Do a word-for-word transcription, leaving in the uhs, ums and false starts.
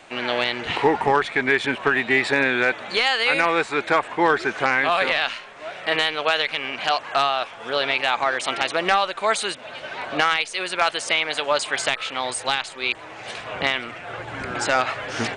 in the wind. Cool course conditions, pretty decent. Is that? Yeah, they. I know this is a tough course at times. Oh so. yeah, and then the weather can help uh, really make that harder sometimes. But no, the course was nice. It was about the same as it was for sectionals last week, and so.